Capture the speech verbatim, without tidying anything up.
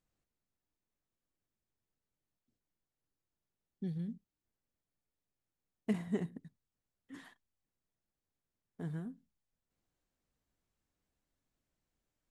Hı hı. Hı hı.